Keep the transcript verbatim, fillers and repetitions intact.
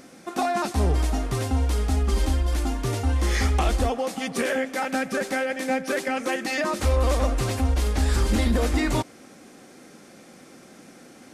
Hata wakicheka nacheka, yani nacheka zaidi yako. Ndio jibu